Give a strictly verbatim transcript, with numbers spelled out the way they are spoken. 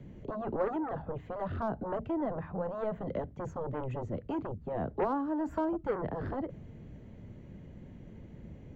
ويمنح الفلاحة مكانة محورية في الاقتصاد الجزائري. وعلى صعيد آخر